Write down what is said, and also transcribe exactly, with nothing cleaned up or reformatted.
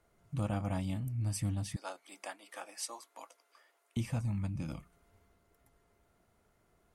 Dora Bryan nació en la ciudad británica de Southport, hija de un vendedor.